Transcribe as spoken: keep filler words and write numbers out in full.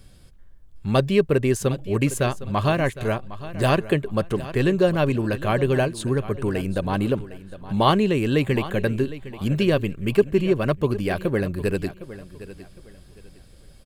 மத்தியப் பிரதேசம், ஒடிசா, மகாராஷ்டிரா, ஜார்க்கண்ட் மற்றும் தெலுங்கானாவில் உள்ள காடுகளால் சூழப்பட்டுள்ள இந்த மாநிலம், மாநில எல்லைகளைக் கடந்து இந்தியாவின் மிகப்பெரிய வனப்பகுதியாக விளங்குகிறது.